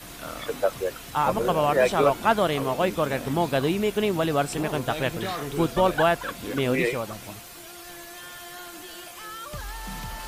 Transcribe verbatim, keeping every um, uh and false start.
اما قبل ورزش علاقه داریم آقای کارگر که ما گدایی میکنیم ولی ورزش میکنیم تفریح کنیم. فوتبال باید معیاری شود.